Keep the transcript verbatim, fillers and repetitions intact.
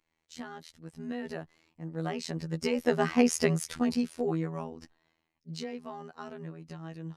charged with murder in relation to the death of a Hastings twenty-four-year-old. Javon Aranui died in